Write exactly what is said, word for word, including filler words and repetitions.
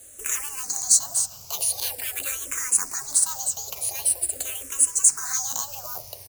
Current regulations. Taxi and private hire cars are public service vehicles licensed to carry passengers for hire and reward.